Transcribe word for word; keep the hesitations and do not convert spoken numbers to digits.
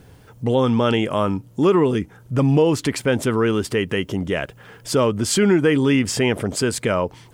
blown money on literally the most expensive real estate they can get. So the sooner they leave San Francisco,